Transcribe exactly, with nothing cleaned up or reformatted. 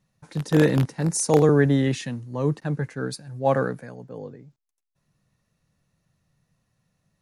Adapted to the intense solar radiation, low temperatures, and water availability.